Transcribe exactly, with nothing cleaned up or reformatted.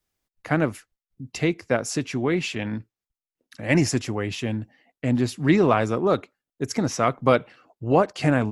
kind of take that situation, any situation, and just realize that, look, it's going to suck, but what can I